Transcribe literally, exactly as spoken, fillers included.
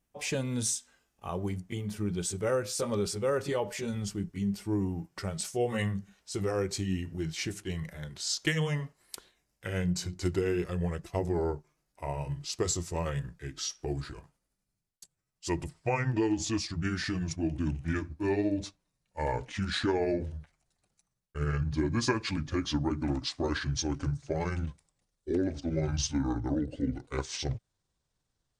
options. Uh, we've been through the severity, some of the severity options. We've been through transforming severity with shifting and scaling. And today I want to cover um, specifying exposure. So to find those distributions, we'll do build, uh, qshow, and uh, this actually takes a regular expression, so I can find all of the ones that are, they're all called f something.